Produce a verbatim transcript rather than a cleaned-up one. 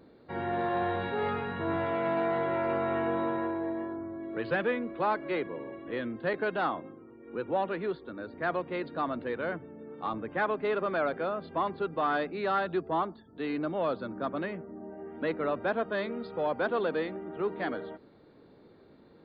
Presenting Clark Gable in Take Her Down, with Walter Houston as Cavalcade's commentator on the Cavalcade of America, sponsored by E I DuPont de Nemours and Company, maker of better things for better living through chemistry.